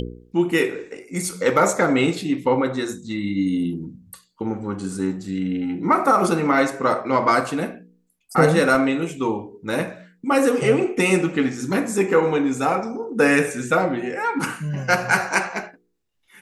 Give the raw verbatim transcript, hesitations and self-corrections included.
Porque isso é basicamente forma de, de como eu vou dizer, de matar os animais pra, no abate, né? A Sim, gerar menos dor, né? Mas eu, eu sim. entendo o que ele diz, mas dizer que é humanizado não desce, sabe? É, Uhum.